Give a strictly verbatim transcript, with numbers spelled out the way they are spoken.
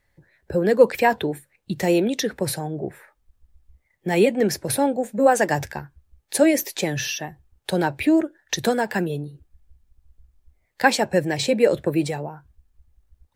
pełnego kwiatów i tajemniczych posągów. Na jednym z posągów była zagadka. Co jest cięższe, tona piór czy tona kamieni? Kasia pewna siebie odpowiedziała.